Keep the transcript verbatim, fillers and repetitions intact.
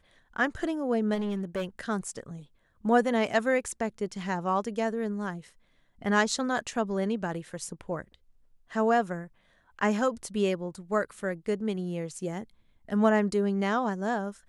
I'm putting away money in the bank constantly, more than I ever expected to have altogether in life, and I shall not trouble anybody for support. However, I hope to be able to work for a good many years yet, and what I'm doing now I love.